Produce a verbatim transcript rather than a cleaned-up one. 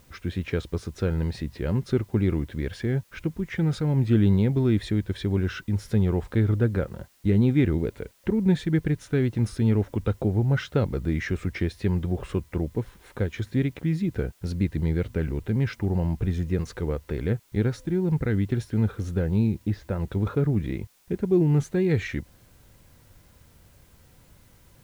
что сейчас по социальным сетям циркулирует версия, что путча на самом деле не было и все это всего лишь инсценировка Эрдогана. Я не верю в это. Трудно себе представить инсценировку такого масштаба, да еще с участием двухсот трупов в качестве реквизита, сбитыми вертолетами, штурмом президентского отеля и расстрелом правительственных зданий из танковых орудий. Это был настоящий